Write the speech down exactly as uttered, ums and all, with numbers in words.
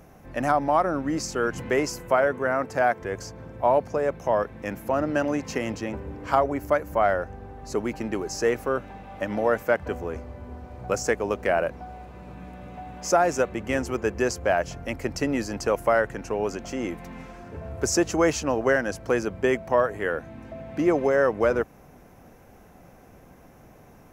and how modern research-based fireground tactics all play a part in fundamentally changing how we fight fire so we can do it safer and more effectively. Let's take a look at it. Size up begins with a dispatch and continues until fire control is achieved. But situational awareness plays a big part here. Be aware of whether